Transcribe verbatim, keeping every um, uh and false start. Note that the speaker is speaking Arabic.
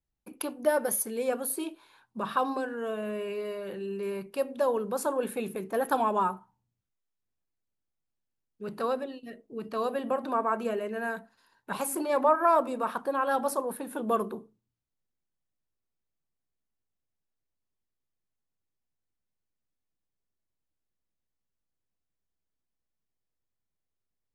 الكبدة بس اللي هي بصي، بحمر آه، الكبدة والبصل والفلفل ثلاثة مع بعض، والتوابل والتوابل برضو مع بعضيها، لان انا بحس ان هي بره بيبقى حاطين عليها بصل وفلفل برضو.